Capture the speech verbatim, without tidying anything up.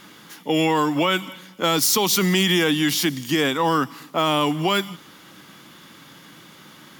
or what uh, social media you should get, or uh, what